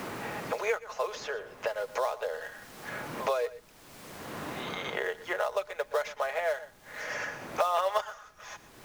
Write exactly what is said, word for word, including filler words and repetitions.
And we are closer than a brother. But you're, you're not looking to brush my hair. Um...